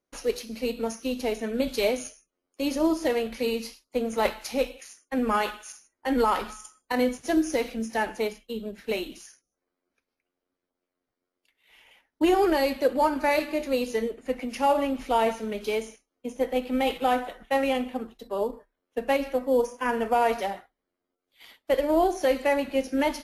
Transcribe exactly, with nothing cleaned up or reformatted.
which include mosquitoes and midges, these also include things like ticks and mites and lice, and in some circumstances even fleas. We all know that one very good reason for controlling flies and midges is that they can make life very uncomfortable for both the horse and the rider. But there are also very good medical